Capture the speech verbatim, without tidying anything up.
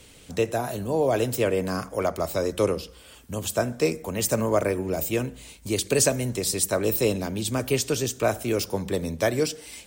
Teta, el nuevo Valencia Arena o la Plaza de Toros. No obstante, con esta nueva regulación y expresamente se establece en la misma que estos espacios complementarios